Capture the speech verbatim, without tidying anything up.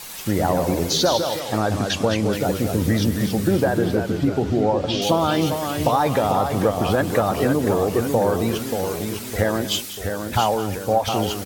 reality itself. And I've explained that I think the reason people do that is that the people who are assigned by God to represent God in the world, authorities, parents, powers, bosses,